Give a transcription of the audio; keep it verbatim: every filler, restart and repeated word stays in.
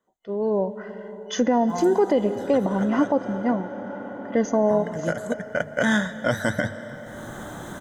또 주변 친구들이 꽤 많이 하거든요. 그래서